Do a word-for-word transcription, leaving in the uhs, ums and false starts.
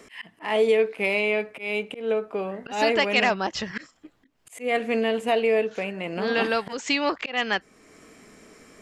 Ay, ok, ok, qué loco. Ay, Resulta que era bueno. macho. Sí, al final salió el peine, ¿no? Lo, lo pusimos que era nat-